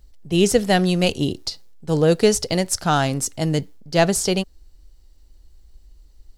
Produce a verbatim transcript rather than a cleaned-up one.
These of them you may eat, the locust and its kinds, and the devastating